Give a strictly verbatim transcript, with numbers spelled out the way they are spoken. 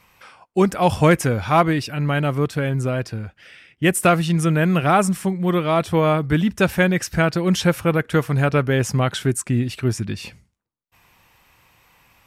Und auch heute habe ich an meiner virtuellen Seite, jetzt darf ich ihn so nennen, Rasenfunk-Moderator, beliebter Fanexperte und Chefredakteur von Hertha Base, Marc Schwitzky. Ich grüße dich.